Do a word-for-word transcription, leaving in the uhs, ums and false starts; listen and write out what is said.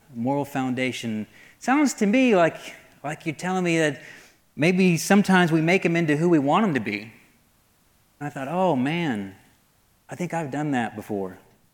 moral foundation. Sounds to me like, like you're telling me that maybe sometimes we make them into who we want them to be. And I thought, oh man, I think I've done that before.